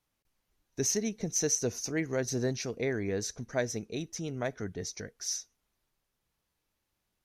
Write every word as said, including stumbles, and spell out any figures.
The city consists of three residential areas comprising eighteen microdistricts.